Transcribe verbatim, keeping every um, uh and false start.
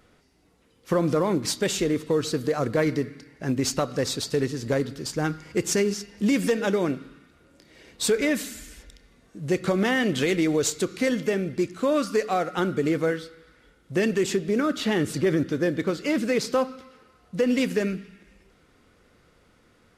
from the wrong, especially, of course, if they are guided and they stop these hostilities, guided to Islam. It says, leave them alone. So if the command really was to kill them because they are unbelievers, then there should be no chance given to them, because if they stop, then leave them